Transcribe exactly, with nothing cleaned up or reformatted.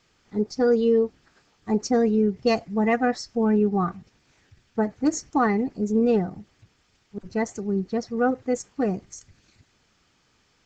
until you until you get whatever score you want. But this one is new. We just we just wrote this quiz.